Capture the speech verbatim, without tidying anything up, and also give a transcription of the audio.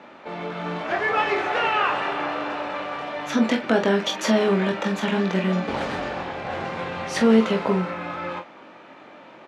선택받아 기차에 올라탄 사람들은 소외되고